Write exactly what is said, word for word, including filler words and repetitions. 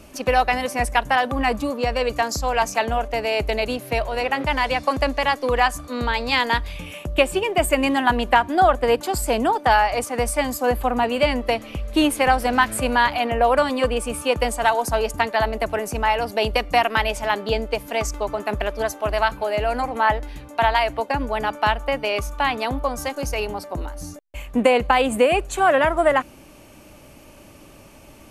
Si però Canarias sin descartar alguna lluvia débil tan solo hacia el norte de Tenerife o de Gran Canaria, con temperaturas mañana que siguen descendiendo en la mitad norte. De hecho, se nota ese descenso de forma evidente. quince grados de máxima en Logroño, diecisiete en Zaragoza, hoy están claramente por encima de los veinte. Permanece el ambiente fresco con temperaturas por debajo de lo normal para la época en buena parte de España. Un consejo y seguimos con más del país. De hecho, a lo largo de la